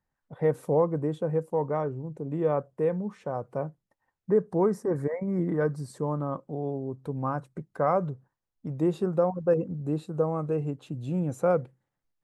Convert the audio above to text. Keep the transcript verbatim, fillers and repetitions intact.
Refoga, deixa refogar junto ali até murchar, tá? Depois você vem e adiciona o tomate picado e deixa ele dar uma, derre- deixa ele dar uma derretidinha, sabe?